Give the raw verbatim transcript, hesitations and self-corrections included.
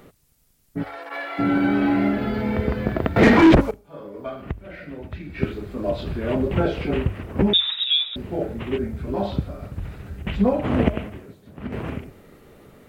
If we took a poll among professional teachers of philosophy on the question, who is an important living philosopher, it's not very obvious to me